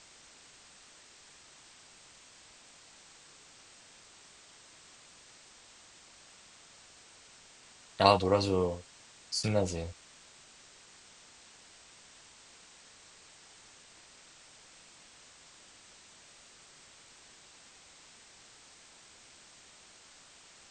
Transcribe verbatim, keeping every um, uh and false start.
아, 놀아줘. 신나지.